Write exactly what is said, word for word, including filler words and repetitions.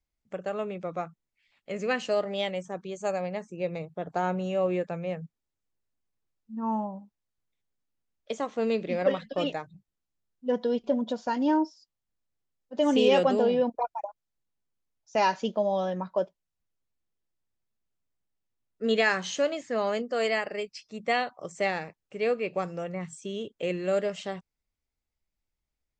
despertarlo a mi papá. Encima yo dormía en esa pieza también, así que me despertaba a mí, obvio, también. No. Esa fue mi ¿Y primer pero lo, tuvi- mascota. lo tuviste muchos años? No tengo ni Sí, idea lo cuánto tuve. vive un pájaro. O sea, así como de mascota. Mirá, yo en ese momento era re chiquita, o sea, creo que cuando nací el loro ya